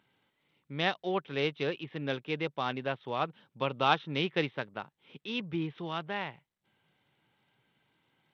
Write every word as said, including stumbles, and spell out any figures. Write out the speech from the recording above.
में होटलै च इस नलके दे पानी दा सोआद बर्दाश्त नेईं करी सकदा। एह् बेसोआदा ऐ।